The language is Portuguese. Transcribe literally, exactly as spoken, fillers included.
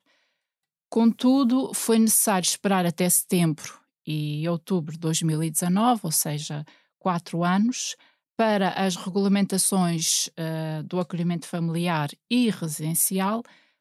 Contudo, foi necessário esperar até setembro e outubro de dois mil e dezanove, ou seja, quatro anos, para as regulamentações uh, do acolhimento familiar e residencial